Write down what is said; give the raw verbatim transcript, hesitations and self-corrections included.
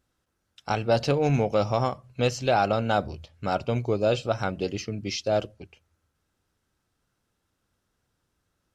البته اون موقعها مثل الان نبود، مردم گذشت و همدلیشون بیشتر بود.